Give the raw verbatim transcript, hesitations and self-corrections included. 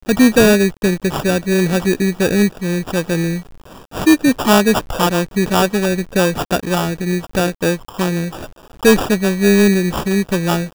A designer says the bedroom has used the influence of them. Super Carter's product is isolated ghosts that ride in his darkest corners, ghosts of a ruined and sinful life.